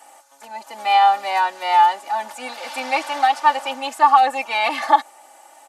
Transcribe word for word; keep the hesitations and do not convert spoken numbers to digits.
Sie möchte mehr und mehr und mehr. Und sie, sie möchte manchmal, dass ich nicht zu Hause gehe.